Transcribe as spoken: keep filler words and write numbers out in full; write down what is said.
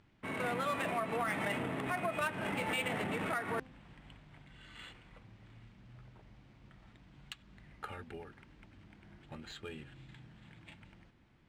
They're a little bit more boring, but cardboard boxes get made into new cardboard. Cardboard on the sleeve.